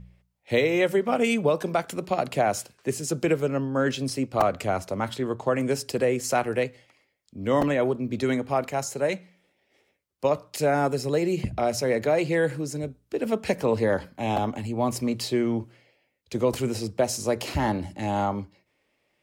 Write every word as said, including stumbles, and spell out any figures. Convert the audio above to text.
Hey everybody, welcome back to the podcast. This is a bit of an emergency podcast. I'm actually recording this today, Saturday. Normally I wouldn't be doing a podcast today, but uh, there's a lady, uh, sorry, a guy here who's in a bit of a pickle here, um, and he wants me to to go through this as best as I can. Um,